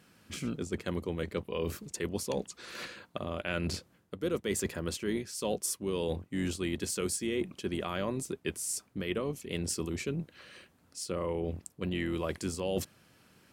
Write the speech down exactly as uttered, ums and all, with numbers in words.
is the chemical makeup of table salt. Uh, and a bit of basic chemistry. Salts will usually dissociate to the ions it's made of in solution. So when you like dissolve